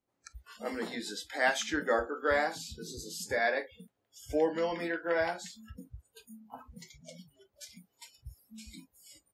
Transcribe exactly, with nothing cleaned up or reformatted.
I'm going to use this pasture darker grass. This is a static four millimeter grass.